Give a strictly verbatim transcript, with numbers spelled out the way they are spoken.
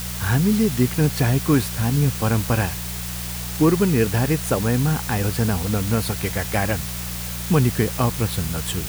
हामीले देख्न चाहेको स्थानीय परम्परा पूर्वनिर्धारित समयमा आयोजना हुन नसकेका कारण म निकै अप्रसन्न छु।